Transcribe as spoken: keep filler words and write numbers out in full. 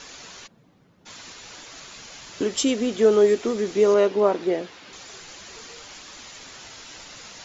включи видео на ютубе белая гвардия